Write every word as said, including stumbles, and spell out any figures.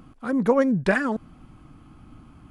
I'm going down.